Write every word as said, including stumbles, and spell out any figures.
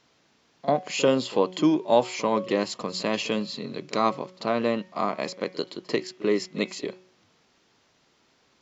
Auctions for two offshore gas concessions in the Gulf of Thailand are expected to take place next year